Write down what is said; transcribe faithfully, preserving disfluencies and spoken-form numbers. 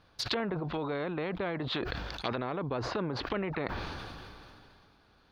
Bus ஸ்டாண்டுக்கு போக late ஆயிடுச்சு, அதனால பஸ்ஸை மிஸ் பண்ணிட்டேன்.